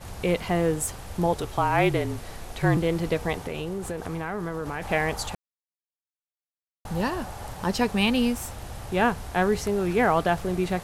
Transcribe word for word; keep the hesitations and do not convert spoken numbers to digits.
it has multiplied and turned into different things. And I mean, I remember my parents check. Yeah, I check Manny's. Yeah, every single year I'll definitely be checking